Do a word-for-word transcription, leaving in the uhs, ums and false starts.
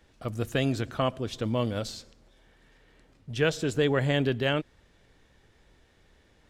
of the things accomplished among us, just as they were handed down